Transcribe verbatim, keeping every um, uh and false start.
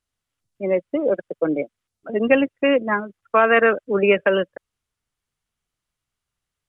நினைத்து எடுத்துக்கொண்டேன். எங்களுக்கு நாங்கள் சுகாதார ஊழியர்களுக்கு